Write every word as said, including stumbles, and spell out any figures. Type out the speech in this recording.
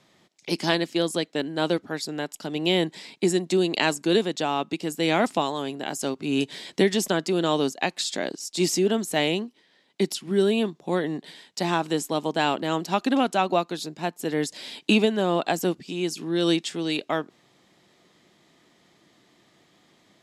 it kind of feels like the another person that's coming in isn't doing as good of a job because they are following the S O P. They're just not doing all those extras. Do you see what I'm saying? It's really important to have this leveled out. Now, I'm talking about dog walkers and pet sitters, even though S O P is really, truly our